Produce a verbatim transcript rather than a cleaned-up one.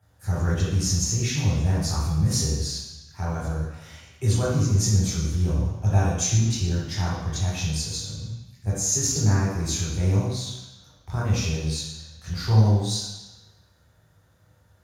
Coverage of these sensational events often misses, however, is what these incidents reveal about a two-tiered child protection system that systematically surveils, punishes, controls,